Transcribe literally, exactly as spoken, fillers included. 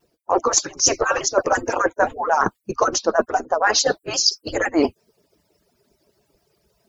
El cos principal és de planta rectangular i consta de planta baixa, pis i graner.